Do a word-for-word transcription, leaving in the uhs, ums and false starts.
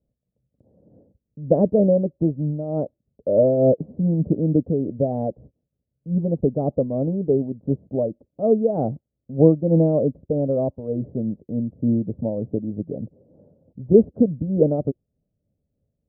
that dynamic does not uh, seem to indicate that even if they got the money, they would just like, oh yeah, we're going to now expand our operations into the smaller cities again. This could be an opportunity.